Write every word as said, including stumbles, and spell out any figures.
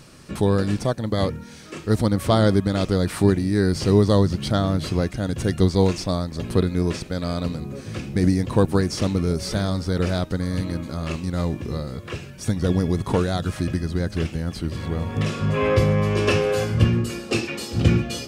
For and you're talking about Earth, Wind and Fire, they've been out there like forty years, so it was always a challenge to like kind of take those old songs and put a new little spin on them, and maybe incorporate some of the sounds that are happening, and um, you know, uh, things that went with choreography, because we actually have dancers as well.